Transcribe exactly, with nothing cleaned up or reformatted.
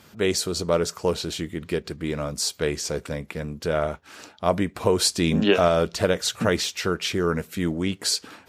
Base was about as close as you could get to being on space, I think. And uh, I'll be posting yeah. uh, TEDx Christchurch here in a few weeks.